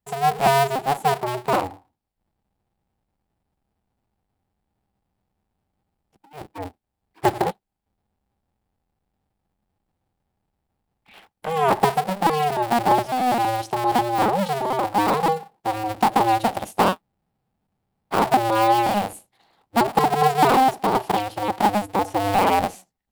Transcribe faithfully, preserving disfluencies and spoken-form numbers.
Tinha pra agitação comentar. Ah, tá tudo bem, na verdade eu estou morando longe, né, agora, tô muito atualmente outra cidade, mas vão ter algumas viagens pela frente, né, pra visitar os familiares.